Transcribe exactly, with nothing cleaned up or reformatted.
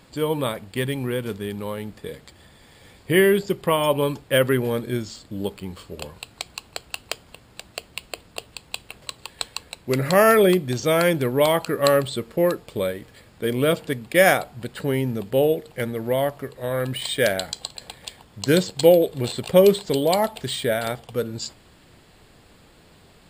still not getting rid of the annoying tick. Here's the problem everyone is looking for. When Harley designed the rocker arm support plate, they left a gap between the bolt and the rocker arm shaft. This bolt was supposed to lock the shaft, but instead